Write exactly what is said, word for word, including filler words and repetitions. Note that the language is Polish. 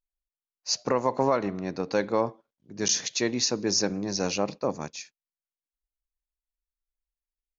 "Sprowokowali mnie do tego, gdyż chcieli sobie ze mnie zażartować."